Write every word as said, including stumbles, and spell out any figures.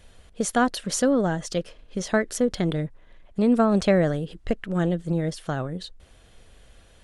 His thoughts were so elastic, his heart so tender, and involuntarily he picked one of the nearest flowers.